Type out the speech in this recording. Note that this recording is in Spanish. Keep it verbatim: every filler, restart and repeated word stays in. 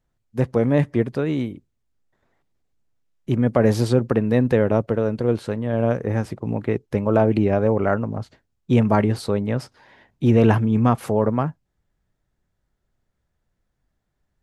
Después me despierto y, y me parece sorprendente, ¿verdad? Pero dentro del sueño era, es así como que tengo la habilidad de volar nomás y en varios sueños y de la misma forma.